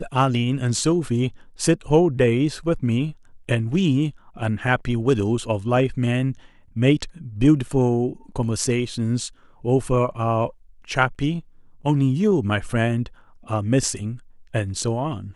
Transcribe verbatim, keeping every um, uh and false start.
Aline and Sophie sit whole days with me, and we, unhappy widows of life men, made beautiful conversations over our chappie. Only you, my friend, are missing, and so on.